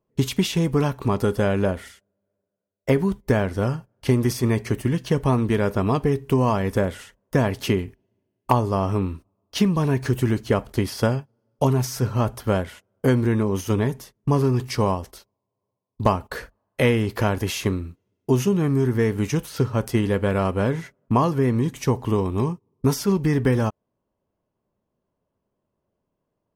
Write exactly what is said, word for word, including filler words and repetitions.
hiçbir şey bırakmadı derler. Ebu Derda kendisine kötülük yapan bir adama beddua eder. Der ki, Allah'ım kim bana kötülük yaptıysa ona sıhhat ver, ömrünü uzun et, malını çoğalt. Bak ey kardeşim, uzun ömür ve vücut sıhhatiyle beraber mal ve mülk çokluğunu nasıl bir bela